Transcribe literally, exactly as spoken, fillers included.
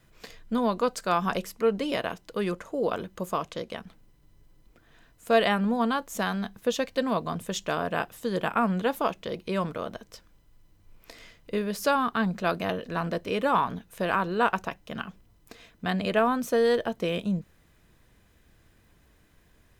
Något ska ha exploderat och gjort hål på fartygen. För en månad sedan försökte någon förstöra fyra andra fartyg i området. U S A anklagar landet Iran för alla attackerna. Men Iran säger att det inte